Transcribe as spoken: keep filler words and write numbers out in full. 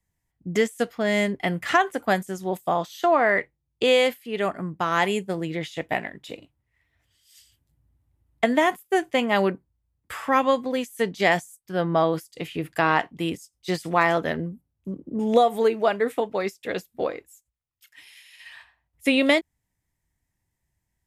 discipline and consequences will fall short if you don't embody the leadership energy. And that's the thing I would probably suggest the most if you've got these just wild and lovely, wonderful, boisterous boys. So you mentioned